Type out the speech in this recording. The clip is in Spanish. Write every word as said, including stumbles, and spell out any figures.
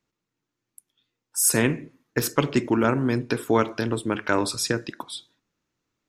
Zen es particularmente fuerte en los mercados asiáticos.